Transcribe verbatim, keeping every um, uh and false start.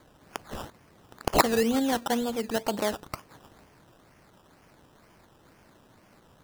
Современная комната для подростков.